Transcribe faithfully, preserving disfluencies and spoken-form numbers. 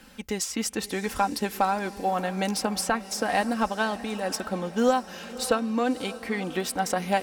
i det sidste stykke frem til Farøbroerne, men som sagt, så er den havarerede bil altså kommet videre, så mon ikke køen løsner sig her